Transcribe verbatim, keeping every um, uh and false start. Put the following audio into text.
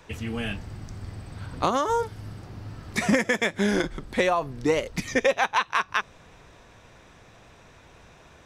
if you win? Um, pay off debt.